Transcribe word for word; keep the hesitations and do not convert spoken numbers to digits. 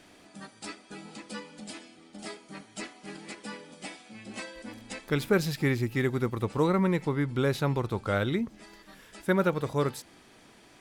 Καλησπέρα σας κυρίες και κύριοι, ακούτε πρώτο πρόγραμμα, είναι η εκπομπή Μπλε σαν πορτοκάλι. Θέματα από το χώρο της